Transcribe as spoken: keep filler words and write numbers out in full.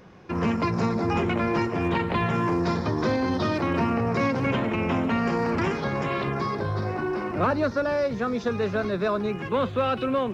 Radio Soleil, Jean-Michel Desjeunes et Véronique, bonsoir à tout le monde.